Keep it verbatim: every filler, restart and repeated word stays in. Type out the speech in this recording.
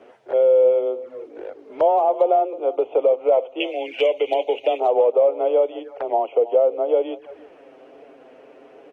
ما اولا به اصطلاح رفتیم اونجا، به ما گفتن هوادار نیارید، تماشاگر نیارید.